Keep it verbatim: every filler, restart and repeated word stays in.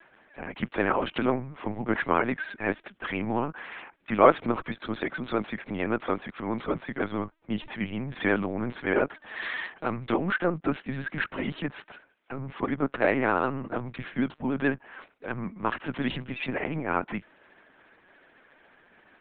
äh, gibt es eine Ausstellung von Hubert Schmalix, heißt Tremor. Die läuft noch bis zum sechsundzwanzigsten Jänner zweitausendfünfundzwanzig, also nichts wie hin, sehr lohnenswert. Ähm, der Umstand, dass dieses Gespräch jetzt ähm, vor über drei Jahren ähm, geführt wurde, ähm, macht es natürlich ein bisschen eigenartig.